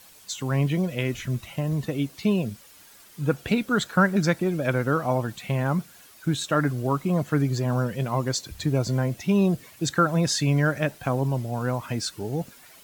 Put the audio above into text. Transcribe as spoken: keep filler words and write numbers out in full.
ranging in age from ten to eighteen. The paper's current executive editor, Oliver Tam, who started working for the Examiner in August two thousand nineteen, is currently a senior at Pella Memorial High School.